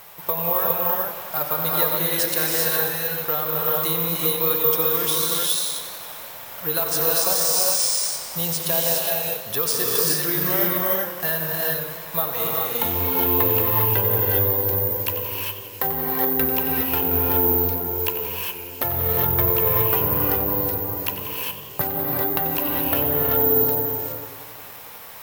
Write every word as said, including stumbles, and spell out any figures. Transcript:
For more uh, family updates channel from Team Global YouTubers, Relax Rosas, Nin's channel, Joseph the Dreamer, and, and Mom A.